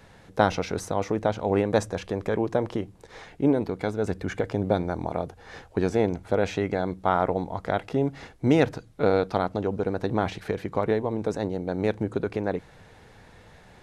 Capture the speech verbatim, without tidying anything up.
társas összehasonlítás, ahol én vesztesként kerültem ki. Innentől kezdve ez egy tüskeként bennem marad, hogy az én feleségem, párom, akárkim miért ö, talált nagyobb örömet egy másik férfi karjaiban, mint az enyémben, miért működök én elég.